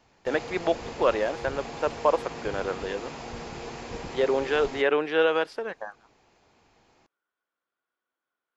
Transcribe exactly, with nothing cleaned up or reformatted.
Demek ki bir bokluk var yani. Sen de sen para saklıyorsun herhalde ya da. Diğer oyunculara, diğer oyunculara versene yani.